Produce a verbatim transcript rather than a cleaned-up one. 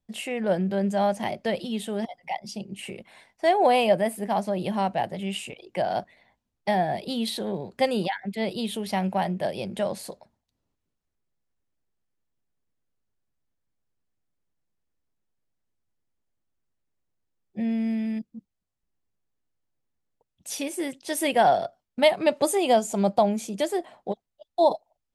去伦敦之后才对艺术才感兴趣，所以我也有在思考说以后要不要再去学一个呃艺术，跟你一样就是艺术相关的研究所。嗯，其实就是一个没有没有不是一个什么东西，就是我我